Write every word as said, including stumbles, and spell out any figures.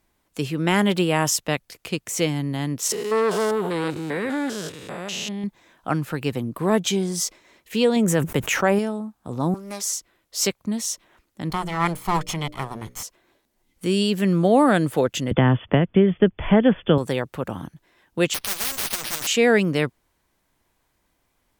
the humanity aspect kicks in, and unforgiven grudges, feelings of betrayal, aloneness, sickness, and other unfortunate elements. The even more unfortunate aspect is the pedestal they are put on, which, sharing their